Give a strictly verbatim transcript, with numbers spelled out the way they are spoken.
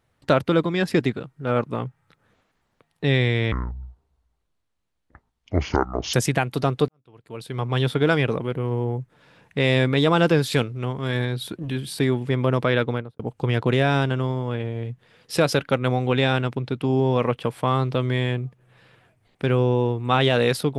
gusta harto la comida asiática, la verdad. Eh, O sea, no no sé. sé si tanto, tanto, tanto, porque igual soy más mañoso que la mierda, pero eh, me llama la atención, ¿no? Eh, s- yo soy bien bueno para ir a comer, no sé, pues comida coreana, ¿no? Eh, sé hacer carne mongoliana, ponte tú, arroz chaufán también, pero más allá de eso,